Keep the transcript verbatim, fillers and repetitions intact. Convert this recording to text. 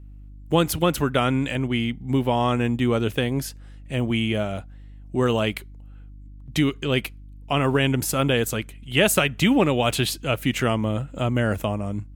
once once we're done and we move on and do other things, and we uh, we're like do like on a random Sunday, it's like, yes, I do want to watch a, a Futurama uh, marathon on